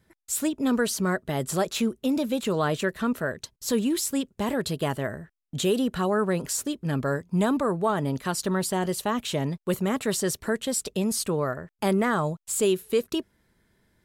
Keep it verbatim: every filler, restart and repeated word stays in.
Sleep Number Smart Beds let you individualize your comfort so you sleep better together. J D Power ranks Sleep Number number one in customer satisfaction with mattresses purchased in-store. And now, save fifty percent